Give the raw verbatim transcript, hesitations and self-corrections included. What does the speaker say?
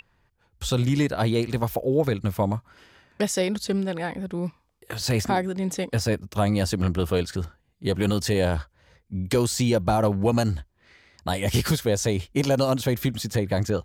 på så lille et areal. Det var for overvældende for mig. Hvad sagde du til dem dengang, da du jeg sagde sådan, pakkede dine ting? Jeg sagde, drenge, jeg er simpelthen blevet forelsket. Jeg bliver nødt til at go see about a woman. Nej, jeg kan ikke huske, hvad jeg sagde. Et eller andet åndssvagt filmcitat garanteret.